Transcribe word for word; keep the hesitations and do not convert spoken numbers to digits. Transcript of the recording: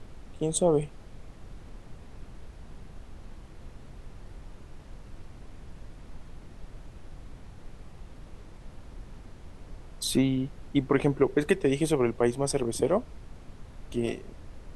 quién sabe. Sí, y por ejemplo, es que te dije sobre el país más cervecero, que